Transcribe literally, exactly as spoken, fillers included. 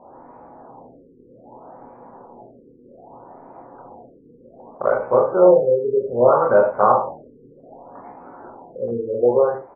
Alright, let's go maybe get some warm on desktop. And we're going